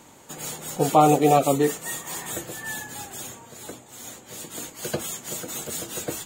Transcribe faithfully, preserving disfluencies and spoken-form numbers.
kung paano kinakabit.